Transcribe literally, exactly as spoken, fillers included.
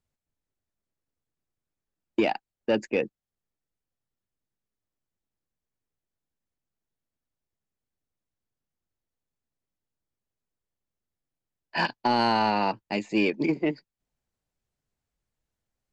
Yeah, that's good. Ah, I see.